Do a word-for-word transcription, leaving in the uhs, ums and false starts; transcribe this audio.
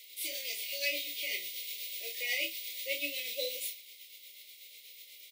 Ceiling as high as you can. Okay? Then you want to hold this.